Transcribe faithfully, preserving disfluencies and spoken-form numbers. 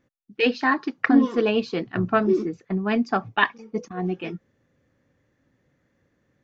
They shouted consolation and promises and went off back to the town again.